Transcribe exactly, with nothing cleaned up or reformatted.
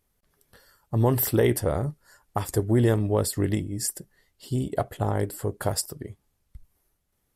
A month later, after William was released, he applied for custody.